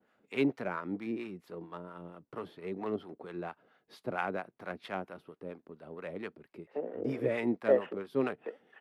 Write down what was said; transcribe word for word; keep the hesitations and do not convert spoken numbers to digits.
Entrambi, insomma, proseguono su quella strada tracciata a suo tempo da Aurelio perché Eh, diventano eh, persone sì.